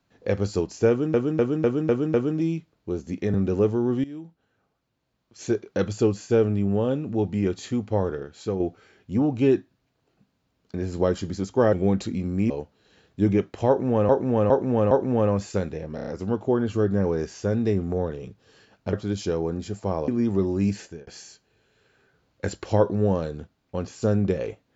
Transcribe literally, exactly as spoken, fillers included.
Episode seven seventy was the In and Deliver review. Se- episode seventy-one will be a two-parter. So you will get, and this is why you should be subscribed, I'm going to immediately, you'll get part one, part one, part one, part one on Sunday. As I'm recording this right now, it is Sunday morning after the show, and you should follow. Release this as part one on Sunday.